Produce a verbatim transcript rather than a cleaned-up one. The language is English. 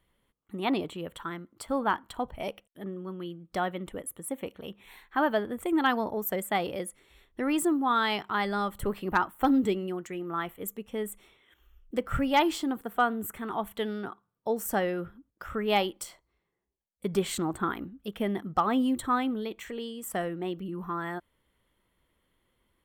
and the energy of time till that topic, and when we dive into it specifically. However, the thing that I will also say is the reason why I love talking about funding your dream life is because the creation of the funds can often also create additional time. It can buy you time, literally, so maybe you hire